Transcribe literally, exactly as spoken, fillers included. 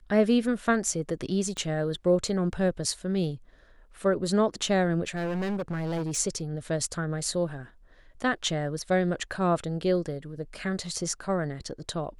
I have even fancied that the easy chair was brought in on purpose for me, for it was not the chair in which I remembered my lady sitting the first time I saw her. That chair was very much carved and gilded, with a countess's coronet at the top.